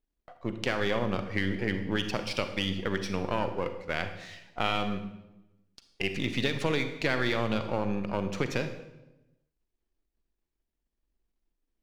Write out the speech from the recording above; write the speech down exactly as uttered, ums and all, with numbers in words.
called Gary Arnott, who, who retouched up the original artwork there. Um, if, if you don't follow Gary Arnott on, on Twitter,